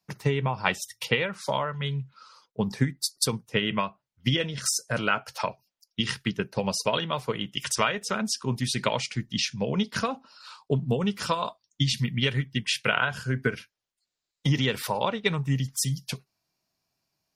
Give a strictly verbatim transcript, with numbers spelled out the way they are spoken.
Thema heisst Care Farming und heute zum Thema, wie ich es erlebt habe. Ich bin der Thomas Wallimann von Ethik zweiundzwanzig und unser Gast heute ist Monika. Und Monika ist mit mir heute im Gespräch über ihre Erfahrungen und ihre Zeit